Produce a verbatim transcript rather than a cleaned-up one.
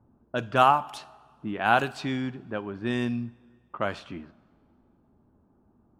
Adopt the attitude that was in Christ Jesus.